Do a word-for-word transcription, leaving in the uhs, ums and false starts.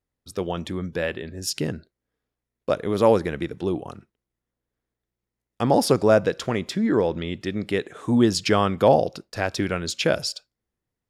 was the one to embed in his skin. But it was always going to be the blue one. I'm also glad that twenty-two-year-old me didn't get "Who is John Galt" tattooed on his chest.